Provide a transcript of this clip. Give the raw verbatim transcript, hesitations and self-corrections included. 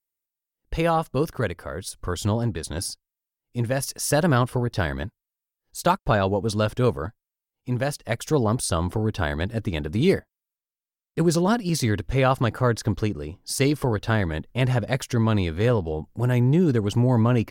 Pay off both credit cards, personal and business. Invest set amount for retirement. Stockpile what was left over. Invest extra lump sum for retirement at the end of the year. It was a lot easier to pay off my cards completely, save for retirement, and have extra money available when I knew there was more money